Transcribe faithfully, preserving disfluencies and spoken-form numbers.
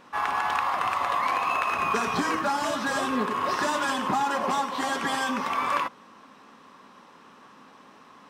The two thousand seven Powder Puff champions